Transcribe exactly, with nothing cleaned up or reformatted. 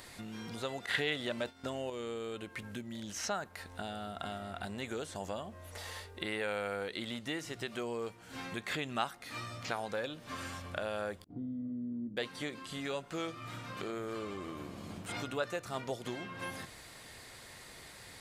Nous avons créé il y a maintenant, euh, depuis deux mille cinq, un, un, un négoce en vin. Et, euh, et l'idée, c'était de, de créer une marque, Clarendelle, euh, qui, bah, qui, qui est un peu euh, ce que doit être un Bordeaux.